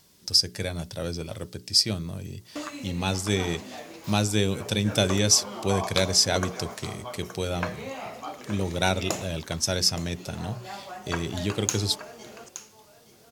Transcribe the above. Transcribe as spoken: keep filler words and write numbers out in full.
se crean a través de la repetición, ¿no? Y, y más de más de treinta días puede crear ese hábito que, que puedan lograr alcanzar esa meta, ¿no? Eh, y yo creo que eso es